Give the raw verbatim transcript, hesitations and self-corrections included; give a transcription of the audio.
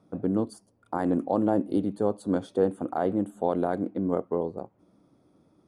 Man benutzt einen Online-Editor zum Erstellen von eigenen Vorlagen im Webbrowser.